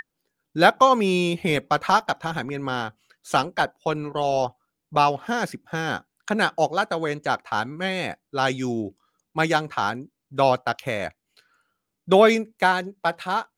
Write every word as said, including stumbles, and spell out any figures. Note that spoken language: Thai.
และก็มีเหตุปะทะกับทหารเมียนมาสังกัดพลรเบาห้าสิบห้าขณะออกลาดตระเวนจากฐานแม่ลายูมายังฐานดอตะแคโดยการปะทะ